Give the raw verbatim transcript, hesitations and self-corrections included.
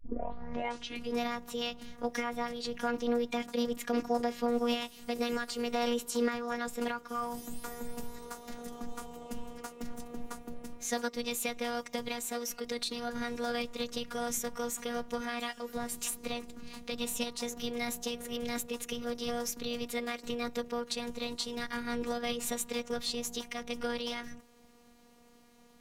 Mladšie generácie ukázali, že kontinuita v Prievickom klube funguje, veď najmladší medailisti majú len osem rokov. V sobotu desiateho októbra sa uskutočnilo v handlovej tretie kolo Sokolského pohára oblasť Stred. päťdesiatšesť gymnastiek z gymnastických oddielov z Prievidze, Martina, Topolčian, Trenčína a Handlovej sa stretlo v šiestich kategóriách.